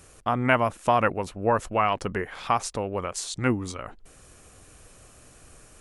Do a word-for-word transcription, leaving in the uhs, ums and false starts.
I never thought it was worthwhile to be hostile with a snoozer.